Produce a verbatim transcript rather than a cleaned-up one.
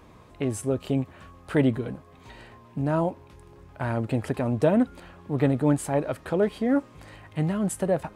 is looking pretty good. Now uh, we can click on done. We're going to go inside of color here, and now instead of